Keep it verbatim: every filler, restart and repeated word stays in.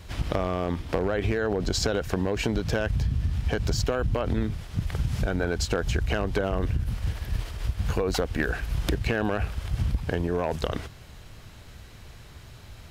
Um, but right here, we'll just set it for motion detect, hit the start button, and then it starts your countdown. Close up your, your camera, and you're all done.